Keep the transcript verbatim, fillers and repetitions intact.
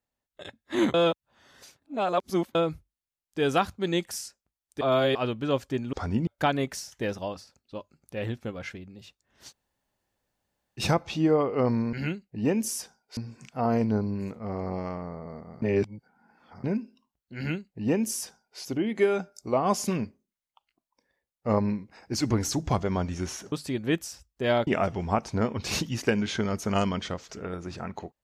äh, na, Lapsuf, äh, der sagt mir nix. Der, äh, also bis auf den Lu Panini kann nix, der ist raus. So, der hilft mir bei Schweden nicht. Ich habe hier ähm, mhm. Jens einen äh, nee, einen? Mhm. Jens Strüge Larsen. Ähm, ist übrigens super, wenn man dieses lustigen Witz, der Album hat, ne, und die isländische Nationalmannschaft äh, sich anguckt.